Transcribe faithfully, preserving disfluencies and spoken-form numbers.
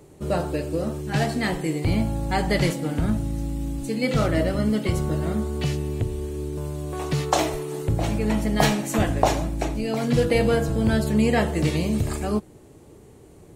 ಉಪ್ಪು ಹಾಕ್ಬೇಕು. ಅರಶಿನ ಹಾಕ್ತಿದ್ದೀನಿ ಅರ್ಧ ಟೀ ಸ್ಪೂನು, ಚಿಲ್ಲಿ ಪೌಡರ್ ಒಂದು ಟೀ ಸ್ಪೂನು. ಈಗ ಇದನ್ನು ಚೆನ್ನಾಗಿ ಮಿಕ್ಸ್ ಮಾಡಬೇಕು. ಈಗ ಒಂದು ಟೇಬಲ್ ಸ್ಪೂನ್ ಅಷ್ಟು ನೀರು ಹಾಕ್ತಿದ್ದೀನಿ.